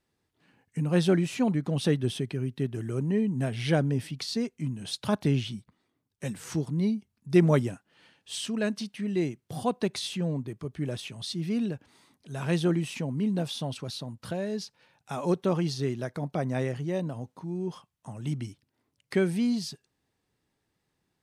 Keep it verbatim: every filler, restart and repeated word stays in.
Une résolution du Conseil de sécurité de l'ONU n'a jamais fixé une stratégie. Elle fournit des moyens. Sous l'intitulé « Protection des populations civiles », la résolution mille neuf cent soixante-treize a autorisé la campagne aérienne en cours en Libye. Que vise